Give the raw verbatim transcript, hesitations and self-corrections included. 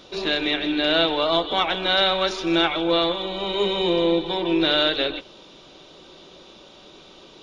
سمعنا وأطعنا واسمع وانظرنا لك